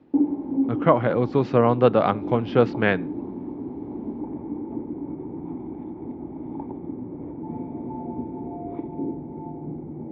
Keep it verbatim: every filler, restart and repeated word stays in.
A crowd had also surrounded the unconscious man.